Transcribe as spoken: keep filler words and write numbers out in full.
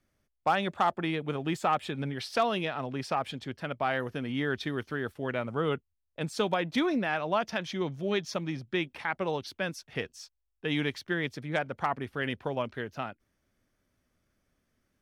buying a property with a lease option, then you're selling it on a lease option to a tenant buyer within a year or two or three or four down the road. And so by doing that, a lot of times you avoid some of these big capital expense hits that you'd experience if you had the property for any prolonged period of time.